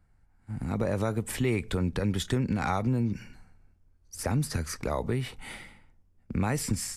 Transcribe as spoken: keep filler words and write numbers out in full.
Aber er war gepflegt und an bestimmten Abenden, samstags glaube ich, meistens